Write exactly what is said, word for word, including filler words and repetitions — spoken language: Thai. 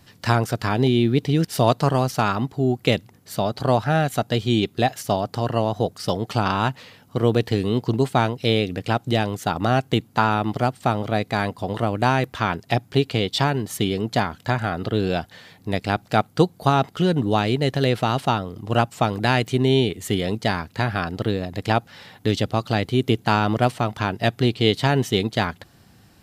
ทางสถานีวิทยุสทรสามภูเก็ตสทรห้าสัตหีบและสทรหกสงขลารวมไปถึงคุณผู้ฟังเองนะครับยังสามารถติดตามรับฟังรายการของเราได้ผ่านแอปพลิเคชันเสียงจากทหารเรือนะครับกับทุกความเคลื่อนไหวในทะเลฟ้าฝั่งรับฟังได้ที่นี่เสียงจากทหารเรือนะครับโดยเฉพาะใครที่ติดตามรับฟังผ่านแอปพลิเคชันเสียงจาก